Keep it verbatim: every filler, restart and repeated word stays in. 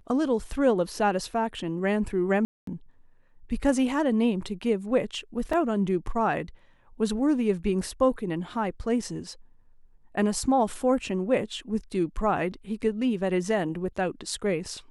A little thrill of satisfaction ran through Remsen, because he had a name to give which, without undue pride, was worthy of being spoken in high places, and a small fortune which, with due pride, he could leave at his end without disgrace.